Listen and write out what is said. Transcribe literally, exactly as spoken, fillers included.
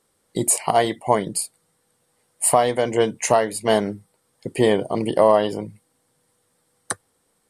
Its high point, five hundred tribesmen, appeared on the horizon.